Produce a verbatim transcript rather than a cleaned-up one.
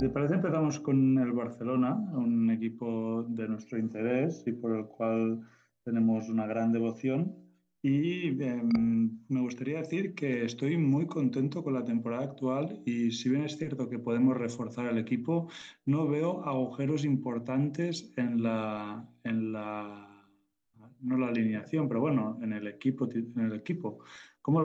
Si te parece, empezamos con el Barcelona, un equipo de nuestro interés y por el cual tenemos una gran devoción. Y eh, me gustaría decir que estoy muy contento con la temporada actual y si bien es cierto que podemos reforzar el equipo, no veo agujeros importantes en la, en la no la alineación, pero bueno, en el equipo, en el equipo. ¿Cómo